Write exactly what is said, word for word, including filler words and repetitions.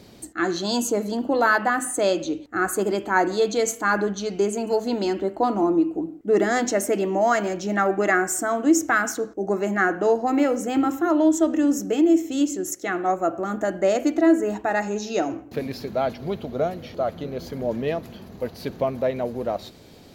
agência vinculada à sede, à Secretaria de Estado de Desenvolvimento Econômico. Durante a cerimônia de inauguração do espaço, o governador Romeu Zema falou sobre os benefícios que a nova planta deve trazer para a região. Felicidade muito grande estar aqui nesse momento, participando da inauguração